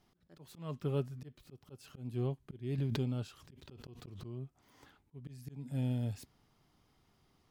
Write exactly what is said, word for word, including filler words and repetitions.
токсон алтыга депутатка чыккан жок, бир элүүдөн ашык депутат отурду. Бул биздин